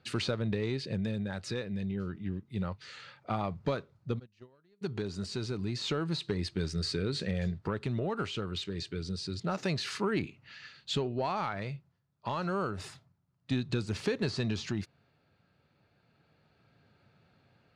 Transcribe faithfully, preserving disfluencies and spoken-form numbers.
for seven days and then that's it. And then you're, you're, you know, uh, but the majority of the businesses, at least service-based businesses and brick and mortar service-based businesses, nothing's free. So why on earth do, does the fitness industry